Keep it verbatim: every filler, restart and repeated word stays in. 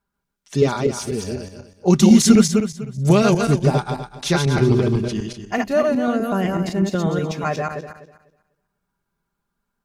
the iosphere? Or do you sort of work with that jangle of energy? I don't know if I intentionally try that.